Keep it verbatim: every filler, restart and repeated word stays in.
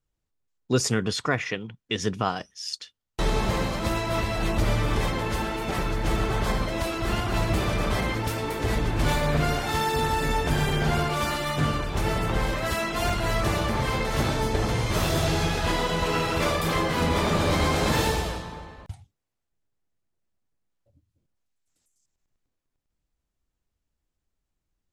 Listener discretion is advised.